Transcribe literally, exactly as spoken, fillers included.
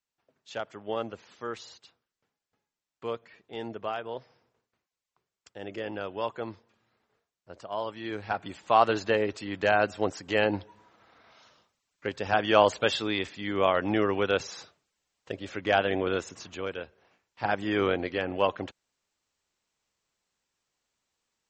Chapter one, the first book in the Bible. And again, uh, welcome uh, to all of you. Happy Father's Day to you dads once again. Great to have you all, especially if you are newer with us. Thank you for gathering with us. It's a joy to have you. And again, welcome to